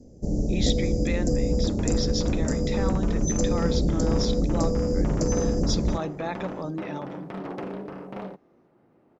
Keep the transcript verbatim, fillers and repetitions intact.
E Street bandmates, bassist Gary Talent and guitarist Niles Logren supplied backup on the album.